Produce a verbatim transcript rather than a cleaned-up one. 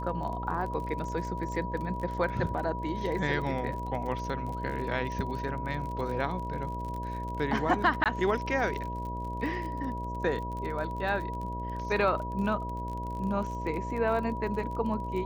como, ah, con que no soy suficientemente fuerte para ti, y ahí se eh, como, como por ser mujer, y ahí se pusieron medio empoderados, pero pero igual igual queda bien. Sí, igual queda bien. Pero no no sé si daban a entender como que